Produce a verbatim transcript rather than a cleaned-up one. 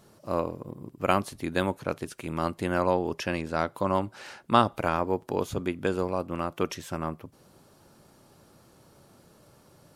v rámci tých demokratických mantinelov určených zákonom má právo pôsobiť bez ohľadu na to, či sa nám to